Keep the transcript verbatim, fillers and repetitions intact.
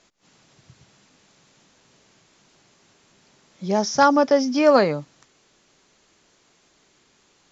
я сам это сделаю